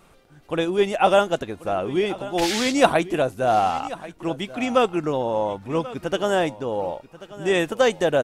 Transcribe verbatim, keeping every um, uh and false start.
これ上に上がらんかったけどさ、上ここ上に入ってらさ、このびっくりマークのブロック叩かないと、で叩いたら